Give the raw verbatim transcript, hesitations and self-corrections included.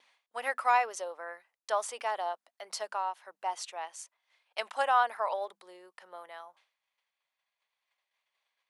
When her cry was over, Dulcie got up and took off her best dress and put on her old blue kimono.